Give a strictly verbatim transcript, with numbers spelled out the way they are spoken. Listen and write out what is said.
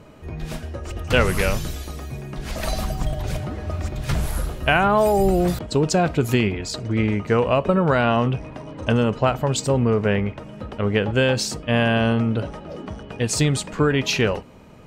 There we go. Ow! So what's after these? We go up and around, and then the platform's still moving, and we get this, and it seems pretty chill.